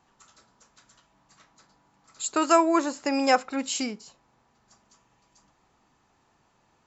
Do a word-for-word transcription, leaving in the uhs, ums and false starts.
что за ужас ты меня включить